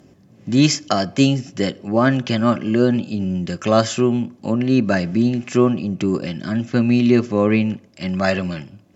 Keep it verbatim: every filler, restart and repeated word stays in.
these are things that one cannot learn in the classroom only by being thrown into an unfamiliar foreign environment